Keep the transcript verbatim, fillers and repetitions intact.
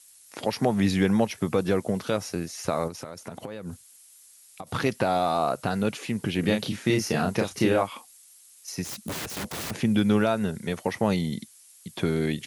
franchement, visuellement, tu peux pas dire le contraire, c'est, ça, ça reste incroyable. Après, t'as, t'as un autre film que j'ai bien kiffé, c'est Interstellar. C'est, c'est un film de Nolan, mais franchement, il, il, te, il